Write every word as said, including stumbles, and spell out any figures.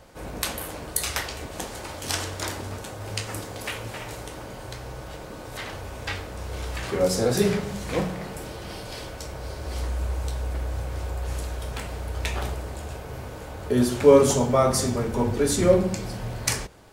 Que va a ser así, ¿no? Esfuerzo máximo en compresión